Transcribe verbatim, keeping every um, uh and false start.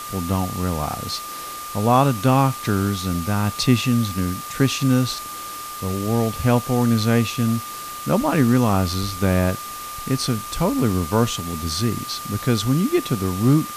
people don't realize. A lot of doctors and dietitians, nutritionists, the World Health Organization, nobody realizes that it's a totally reversible disease, because when you get to the root